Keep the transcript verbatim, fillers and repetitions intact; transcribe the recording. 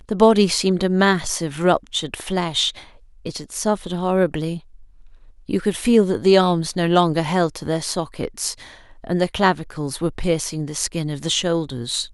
The body seemed a mass of ruptured flesh. It had suffered horribly. You could feel that the arms no longer held to their sockets, and the clavicles were piercing the skin of the shoulders.